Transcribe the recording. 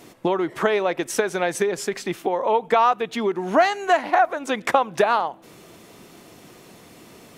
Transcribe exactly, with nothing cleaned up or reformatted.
Lord, we pray like it says in Isaiah sixty-four, oh God, that you would rend the heavens and come down.